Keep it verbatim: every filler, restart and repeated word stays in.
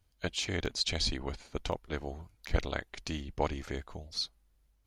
It shared its chassis with the top-level Cadillac D body vehicles.